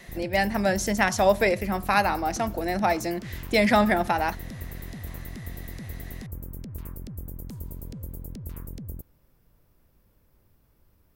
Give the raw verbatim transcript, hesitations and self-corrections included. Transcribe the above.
那边他们线下消费非常发达嘛，像国内的话已经电商非常发达。